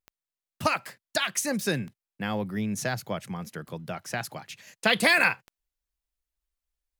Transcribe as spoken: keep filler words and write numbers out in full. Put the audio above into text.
Puck, Doc Simpson, now a green Sasquatch monster called Doc Sasquatch. Titana,